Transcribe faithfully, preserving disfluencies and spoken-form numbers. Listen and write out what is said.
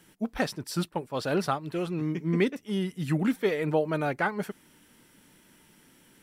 upassende tidspunkt for os alle sammen. Det var sådan midt i, i juleferien, hvor man er i gang med